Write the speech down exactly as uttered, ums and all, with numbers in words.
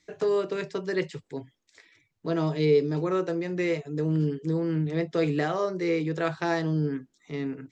todo, todos estos derechos, po. Bueno, eh, me acuerdo también de, de un, de un evento aislado donde yo trabajaba en un, en,